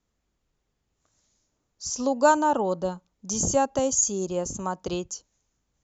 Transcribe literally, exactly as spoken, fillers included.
слуга народа десятая серия смотреть